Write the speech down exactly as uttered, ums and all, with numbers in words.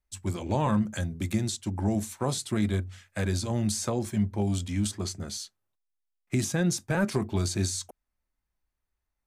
with alarm and begins to grow frustrated at his own self-imposed uselessness. He sends Patroclus his